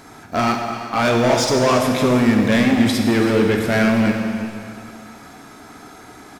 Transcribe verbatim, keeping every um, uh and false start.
Uh, I lost a lot for Killian Dain. Used to be a really big fan.